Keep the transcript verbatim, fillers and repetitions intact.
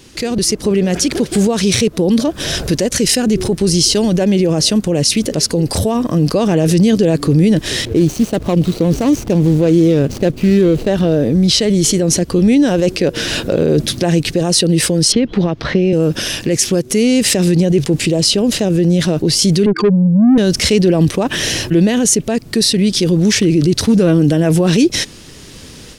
cœur de ces problématiques pour pouvoir y répondre, peut-être, et faire des propositions d'amélioration pour la suite, parce qu'on croit encore à l'avenir de la commune. Et ici, ça prend tout son sens quand vous voyez ce qu'a pu faire Michel ici dans sa commune, avec euh, toute la récupération du foncier pour après euh, l'exploiter, faire venir des populations, faire venir aussi de l'économie, euh, créer de l'emploi. Le maire, c'est pas que celui qui rebouche les, les trous dans, dans la voirie.